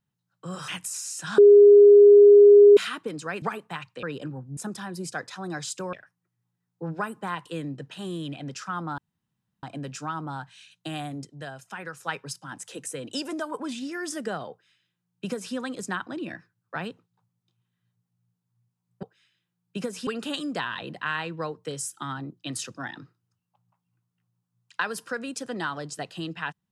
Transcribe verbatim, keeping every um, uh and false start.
Ugh, that sucks. It happens right, right back there. And we're, sometimes we start telling our story. We're right back in the pain and the trauma and the drama, and the fight or flight response kicks in, even though it was years ago, because healing is not linear, right? Because he, when Cain died, I wrote this on Instagram. I was privy to the knowledge that Cain passed